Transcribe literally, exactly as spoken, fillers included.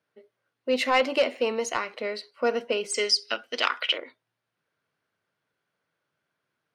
We tried to get famous actors for the faces of the Doctor.